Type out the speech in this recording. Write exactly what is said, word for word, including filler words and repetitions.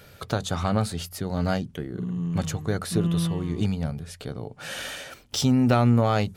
僕たちは話す必要がないという、まあ、直訳するとそういう意味なんですけど、禁断の愛